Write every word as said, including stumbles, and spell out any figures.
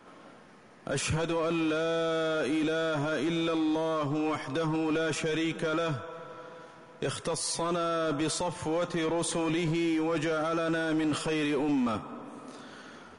أشهد أن لا إله إلا الله وحده لا شريك له اختصنا بصفوة رسله وجعلنا من خير أمة.